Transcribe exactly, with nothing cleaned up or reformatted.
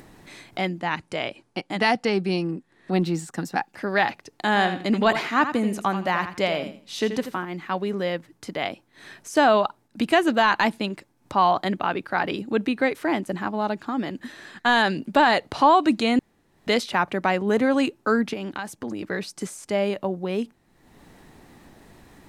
And that day. And that day being when Jesus comes back. Correct. Um, and, and what, what happens on that day should define how we live today. So because of that, I think Paul and Bobby Crotty would be great friends and have a lot in common. Um, but Paul begins this chapter by literally urging us believers to stay awake